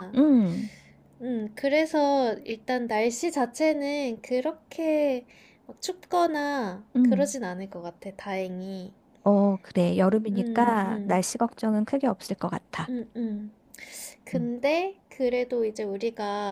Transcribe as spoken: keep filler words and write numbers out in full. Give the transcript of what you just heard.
음. 음, 그래서 일단 날씨 자체는 그렇게 막 춥거나 음. 그러진 않을 것 같아, 다행히. 어, 그래. 음, 여름이니까 음, 날씨 걱정은 크게 없을 것 같아. 음, 음. 음. 근데 그래도 이제 우리가